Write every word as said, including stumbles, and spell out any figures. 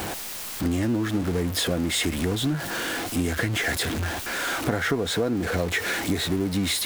Мне нужно говорить с вами серьезно и окончательно. Прошу вас, Иван Михайлович, если вы действительно